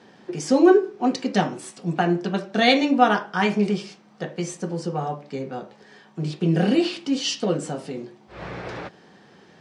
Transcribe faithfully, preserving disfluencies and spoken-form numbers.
gesungen und getanzt. Und beim Training war er eigentlich der Beste, was es überhaupt gegeben hat. Und ich bin richtig stolz auf ihn.